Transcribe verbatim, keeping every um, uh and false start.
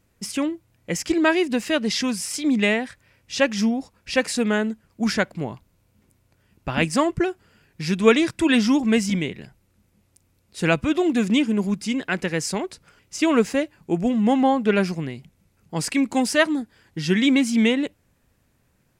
Question : est-ce qu'il m'arrive de faire des choses similaires chaque jour, chaque semaine ou chaque mois ? Par exemple, je dois lire tous les jours mes emails. Cela peut donc devenir une routine intéressante si on le fait au bon moment de la journée. En ce qui me concerne, je lis mes emails